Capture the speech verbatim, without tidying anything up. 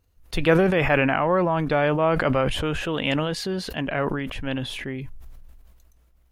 Together they had an hour-long dialogue about social analysis and outreach ministry.